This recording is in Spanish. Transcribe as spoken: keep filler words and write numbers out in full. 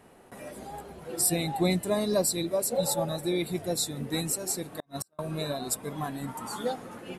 Se encuentra en las selvas y zonas de vegetación densa cercanas a humedales permanentes.